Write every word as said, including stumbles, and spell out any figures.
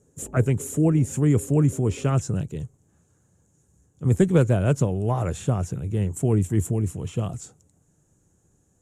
I think, forty-three or forty-four shots in that game. I mean, think about that. That's a lot of shots in a game, forty-three, forty-four shots.